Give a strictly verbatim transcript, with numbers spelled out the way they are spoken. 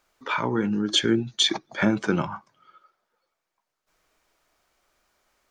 power and returned to Pantheon.